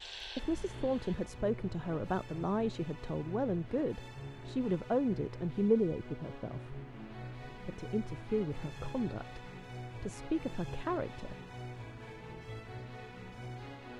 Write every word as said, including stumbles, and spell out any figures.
If Missus Thornton had spoken to her about the lie she had told, well and good. She would have owned it and humiliated herself. But to interfere with her conduct, to speak of her character...